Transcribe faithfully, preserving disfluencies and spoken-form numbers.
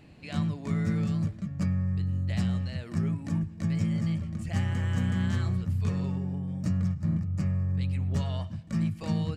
Beyond the world, been down that road many times before, making war before